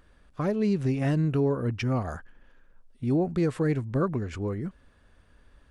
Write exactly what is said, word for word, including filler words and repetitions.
If I leave the end door ajar, you won't be afraid of burglars, will you?